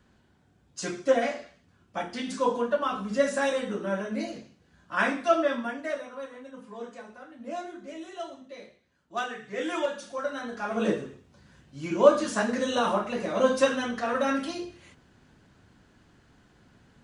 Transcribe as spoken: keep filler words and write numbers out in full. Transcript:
చెప్తే పట్టించుకోకుండా మాకు విజయసాయి రెడ్డి ఉన్నాడండి, ఆయనతో మేము మండే ఇరవై రెండున ఫ్లోర్కి వెళ్తామని నేను ఢిల్లీలో ఉంటే వాళ్ళు ఢిల్లీ వచ్చి కూడా నన్ను కలవలేదు. ఈరోజు సంగ్రిల్లా హోటల్కి ఎవరు వచ్చారు నన్ను కలవడానికి?